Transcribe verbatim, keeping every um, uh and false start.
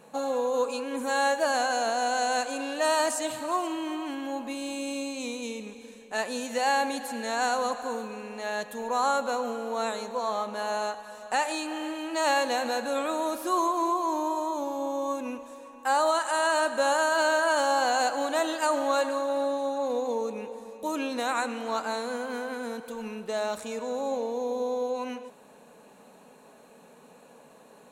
إن هذا إلا سحر مبين أإذا متنا وكنا ترابا وعظاما أإنا لمبعوثون أو آباؤنا الأولون قل نعم وأنتم داخرون